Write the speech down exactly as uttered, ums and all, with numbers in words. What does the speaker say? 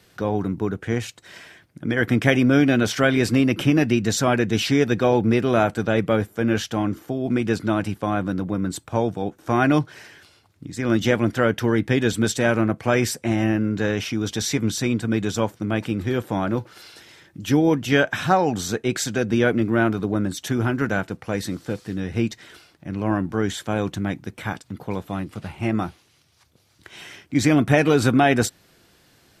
gold in Budapest. American Katie Moon and Australia's Nina Kennedy decided to share the gold medal after they both finished on four metres ninety-five in the women's pole vault final. New Zealand javelin thrower Tori Peters missed out on a place, and uh, she was just seven centimetres off the making her final. Georgia Hulls exited the opening round of the women's two hundred after placing fifth in her heat, and Lauren Bruce failed to make the cut in qualifying for the hammer. New Zealand paddlers have made a